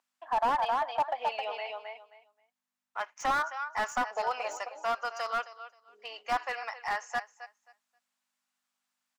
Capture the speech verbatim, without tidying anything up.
हरा नहीं था पहेलियों में। अच्छा ऐसा हो नहीं सकता, तो चलो ठीक है फिर मैं ऐसा